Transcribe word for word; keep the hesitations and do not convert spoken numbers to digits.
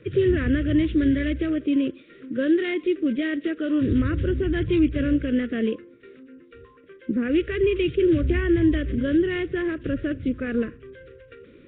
येथील राणा गणेश मंडळाच्या वतीने गणरायाची पूजा अर्चा करून महाप्रसादाचे वितरण करण्यात आले। भाविकांनी देखील मोठ्या आनंदात गणरायाचा हा प्रसाद स्वीकारला।